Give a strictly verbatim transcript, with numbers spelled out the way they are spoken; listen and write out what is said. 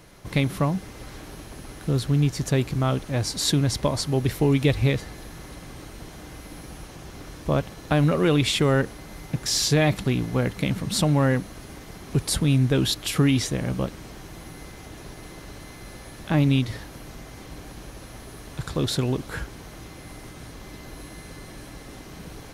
came from, because we need to take him out as soon as possible before we get hit. But I'm not really sure exactly where it came from. Somewhere between those trees there, but I need a closer look.